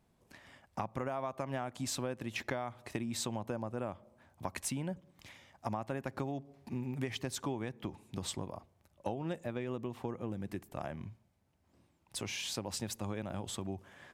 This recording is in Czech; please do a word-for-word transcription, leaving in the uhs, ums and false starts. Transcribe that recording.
a prodává tam nějaký své trička, které jsou na téma teda vakcín a má tady takovou věšteckou větu doslova. Only available for a limited time. Což se vlastně vztahuje na jeho osobu.